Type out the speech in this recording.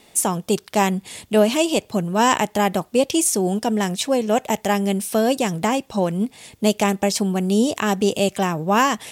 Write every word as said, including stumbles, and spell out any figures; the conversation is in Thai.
สองติดกันโดยให้เหตุผลว่าอัตราดอกเบี้ยที่สูงกำลังช่วยลดอัตราเงินเฟ้ออย่างได้ผลในการประชุมวันนี้ อาร์ บี เอ กล่าวว่า